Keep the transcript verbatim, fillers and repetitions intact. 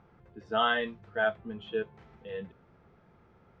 design, craftsmanship, and